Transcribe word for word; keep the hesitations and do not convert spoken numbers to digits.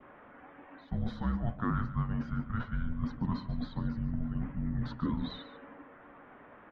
Soluções locais devem ser preferidas para soluções em nuvem em muitos casos.